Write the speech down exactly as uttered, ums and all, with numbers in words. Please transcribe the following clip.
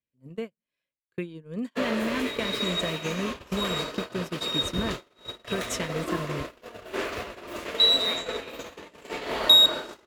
있는데 그 이유는 하나님이 함께 하시는 자에게는 구원이 기쁜 소식이지만 그렇지 않은 사람에게